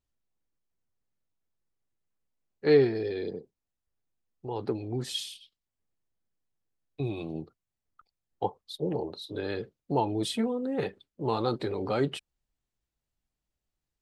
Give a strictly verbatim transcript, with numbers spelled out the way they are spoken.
ええ。まあでも虫、うん。あ、そうなんですね。まあ虫はね、まあなんていうの、害虫